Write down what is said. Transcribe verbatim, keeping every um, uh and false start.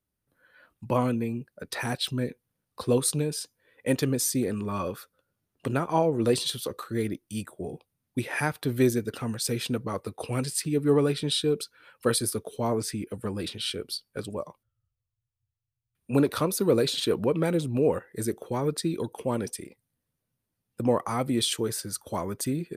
bonding, attachment, closeness, intimacy, and love. But not all relationships are created equal. We have to visit the conversation about the quantity of your relationships versus the quality of relationships as well. When it comes to relationship, what matters more? Is it quality or quantity? The more obvious choice is quality.